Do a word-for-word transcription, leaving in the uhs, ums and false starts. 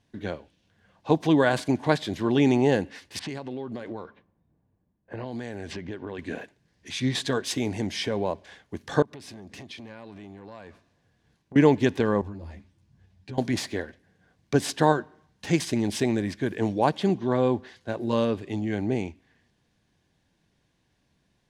go. Hopefully we're asking questions. We're leaning in to see how the Lord might work. And oh man, does it get really good. As you start seeing him show up with purpose and intentionality in your life. We don't get there overnight. Don't be scared. But start tasting and seeing that he's good and watch him grow that love in you and me.